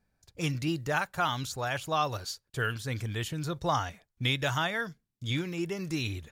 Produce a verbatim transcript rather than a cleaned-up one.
Indeed.com slash lawless. Terms and conditions apply. Need to hire? You need Indeed.